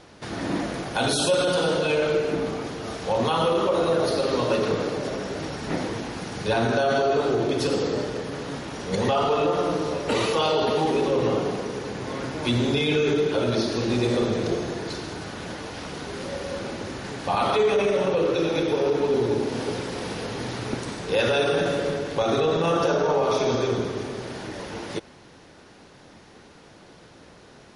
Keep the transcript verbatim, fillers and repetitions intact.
അനുസ്മരണ ചടങ്ങുകൾ ഒന്നാമത് പറഞ്ഞ അനുസ്മരണം നന്നായിട്ടുണ്ട്, രണ്ടാമത് ഒപ്പിച്ചത്, മൂന്നാമത് ഒത്താൽ ഒത്തുകൂടുന്ന പിന്നീട് അത് വിസ്മൃതിയിലേക്ക് പാർട്ടിയാണെങ്കിൽ നമ്മൾ വെറുതെങ്കിൽ കുറവ് പോകും. ഏതായാലും പതിനൊന്നാം ചരമവാർഷികത്തിൽ